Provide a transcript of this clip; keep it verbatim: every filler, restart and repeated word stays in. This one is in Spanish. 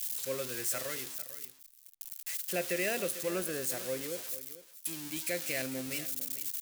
polos de desarrollo. La teoría de los polos de desarrollo indica que al momento